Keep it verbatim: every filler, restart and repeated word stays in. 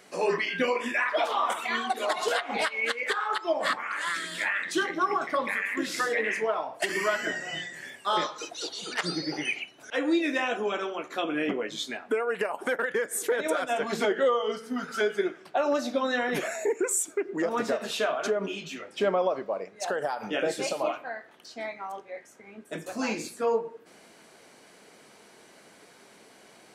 Hope you don't like a Jim Brewer comes with free training as well, for the record. Uh, I weeded out who I don't want coming anyway just now. There we go. There it is. Fantastic. Anyone that was like, oh, it's too insensitive. I don't want you going there anyway. we I don't want you at the show. I don't Jim, need you. Jim, I love you, buddy. It's yes. great having you. Yeah, Thank you so much. Thank you for sharing all of your experiences. And please, us. go